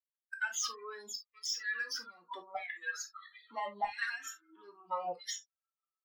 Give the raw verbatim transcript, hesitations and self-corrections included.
A su vez, posee los cimientos medios, las lajas, los mangos.